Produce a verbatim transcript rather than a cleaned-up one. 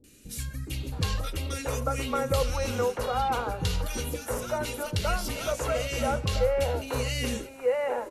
But my love will no pass. Can't you stand so precious, yeah, yeah.